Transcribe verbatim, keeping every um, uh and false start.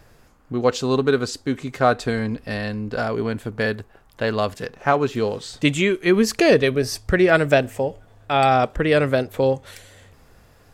We watched a little bit of a spooky cartoon, and uh, we went for bed. They loved it. How was yours? Did you? It was good. It was pretty uneventful. Uh, pretty uneventful.